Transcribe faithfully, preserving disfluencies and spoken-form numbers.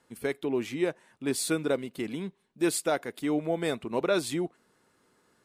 Infectologia, Alessandra Michelin, destaca que o momento no Brasil